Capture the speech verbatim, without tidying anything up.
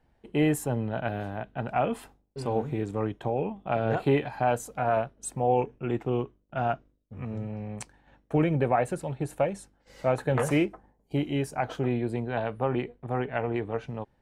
is an uh, an elf, so mm-hmm. he is very tall. Uh, yep. He has a small little uh, mm-hmm. um, pulling devices on his face. So as you can yes. see, he is actually using a very very early version of